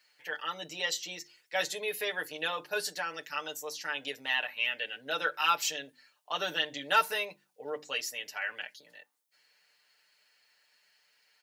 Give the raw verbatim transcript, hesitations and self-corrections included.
on the D S Gs. Guys, do me a favor, if you know, post it down in the comments. Let's try and give Matt a hand and another option other than do nothing or replace the entire mech unit.